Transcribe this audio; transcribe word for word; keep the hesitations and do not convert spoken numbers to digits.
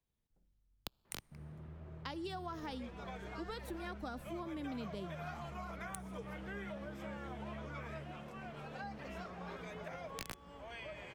Aye wa hai ubetumi akwafuo memene dai